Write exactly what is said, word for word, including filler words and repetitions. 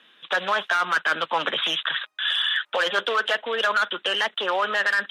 no estaba matando congresistas. Por eso tuve que acudir a una tutela que hoy me ha garantizado